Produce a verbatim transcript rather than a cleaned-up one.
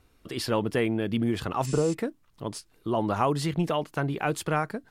dat Israël meteen die muur is gaan afbreken. Want landen houden zich niet altijd aan die uitspraken.